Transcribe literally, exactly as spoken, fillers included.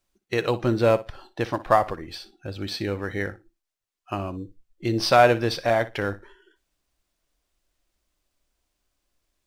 it opens up different properties, as we see over here. Um, inside of this actor,